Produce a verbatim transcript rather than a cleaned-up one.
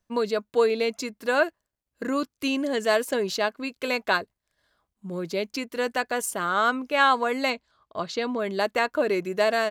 म्हजें पयलें चित्र रु. तीन हजार सयशांक विकलें काल. म्हजें चित्र ताका सामकें आवडलें अशें म्हणलां त्या खरेदीदारान.